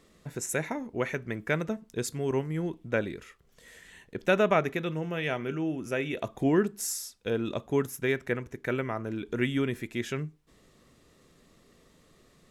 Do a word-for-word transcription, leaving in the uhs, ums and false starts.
في الساحة واحد من كندا اسمه روميو دالير. ابتدى بعد كده ان هم يعملوا زي اكوردز. الاكوردز ديت كانت بتتكلم عن الريونيفيكيشن